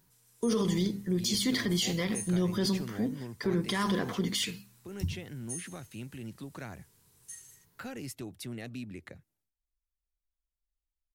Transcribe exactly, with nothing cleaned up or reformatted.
Aujourd'hui, le tissu traditionnel ne représente plus que le quart de la production. Până ce nu-și va fi împlinit lucrarea. Care este opțiunea biblică?